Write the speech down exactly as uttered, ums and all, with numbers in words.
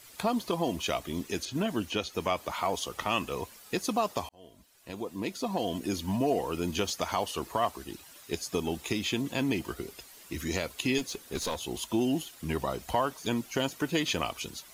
Comes to home shopping, it's never just about the house or condo. It's about the home. And what makes a home is more than just the house or property. It's the location and neighborhood. If you have kids, it's also schools, nearby parks, and transportation options.